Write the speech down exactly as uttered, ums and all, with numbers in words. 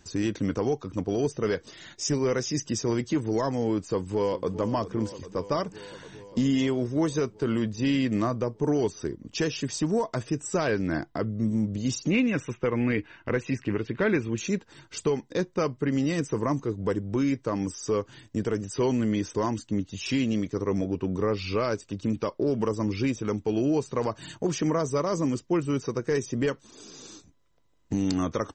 свидетелями того, как на полуострове силы, российские силовики вламываются в дома крымских татар и увозят людей на допросы. Чаще всего официальное объяснение со стороны российской вертикали звучит, что это применяется в рамках борьбы там, с нетрадиционными исламскими течениями, которые могут угрожать каким-то образом жителям полуострова. В общем, раз за разом используется такая себе трактовка